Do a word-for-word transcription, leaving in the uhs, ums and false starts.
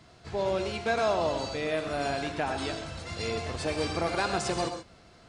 Libero per l'Italia e prosegue il programma. Siamo